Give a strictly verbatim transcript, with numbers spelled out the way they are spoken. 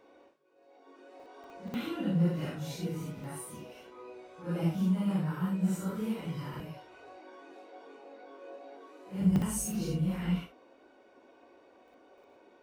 نحن لم نبدأ مشكلة البلاستيك، ولكننا معا نستطيع إنهائه. لن نسبي جميعا